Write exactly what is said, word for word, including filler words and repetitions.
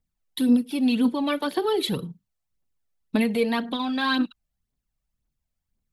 তুমি কি নিরুপমার কথা বলছো? মানে দেনা পাওনা।